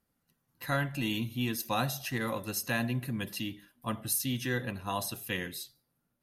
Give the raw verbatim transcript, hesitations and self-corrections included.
Currently he is Vice Chair of the Standing Committee on Procedure and House Affairs.